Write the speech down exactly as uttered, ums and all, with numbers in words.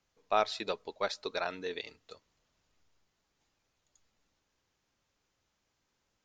Svilupparsi dopo questo grande evento.